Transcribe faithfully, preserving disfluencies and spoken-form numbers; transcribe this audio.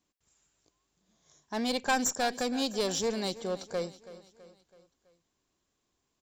американская комедия с жирной теткой